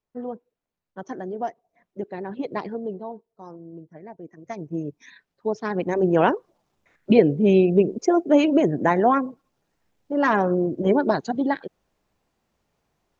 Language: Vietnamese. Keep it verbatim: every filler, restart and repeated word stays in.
luôn. Nói thật là như vậy. Được cái nó hiện đại hơn mình thôi. Còn mình thấy là về thắng cảnh thì thua xa Việt Nam mình nhiều lắm. Biển thì mình cũng chưa thấy biển ở Đài Loan. Nên là nếu mà bảo cho đi lại